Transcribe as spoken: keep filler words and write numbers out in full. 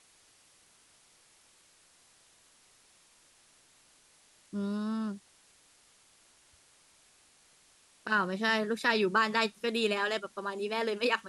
อืมอ้าวไม่ใช่ลูกชายอยู่บ้านได้ก็ดีแล้วอะไรแบบประมาณนี้แม่เลยไม่อยาก